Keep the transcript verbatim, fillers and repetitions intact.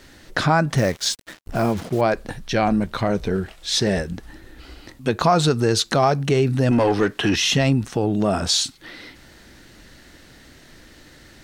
context of what John MacArthur said. Because of this, God gave them over to shameful lust.